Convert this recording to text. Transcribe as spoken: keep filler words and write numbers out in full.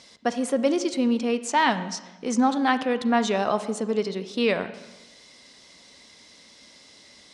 But his ability to imitate sounds is not an accurate measure of his ability to hear.